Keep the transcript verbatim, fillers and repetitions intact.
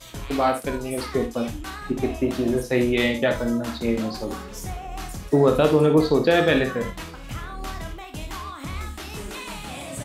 बात करनी है उसके ऊपर कि कितनी चीजें सही है, क्या करना चाहिए वो सब। तू बता, तूने कुछ सोचा है पहले से?